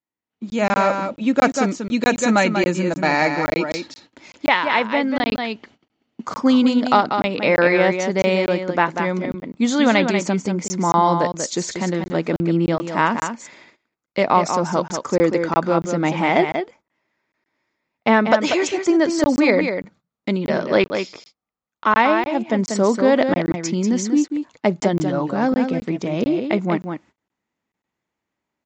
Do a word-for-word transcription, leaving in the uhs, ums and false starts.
Yeah, you got, you got some, some you got, you got some, some ideas, ideas in the bag, in the bag right? right? Yeah, yeah, I've been, I've been like, like cleaning, cleaning up, up my area, area today, like the like bathroom. bathroom. And usually, usually when I do when something, something small that's, that's just kind of like a menial task, task, it also, it also helps, helps clear, clear the cobwebs, cobwebs in my head. head. Um, but, um, but here's, here's the thing that's, that's so weird, weird. Anita. Anita like, like I have been so good at my routine this week. I've done yoga like every day. I've went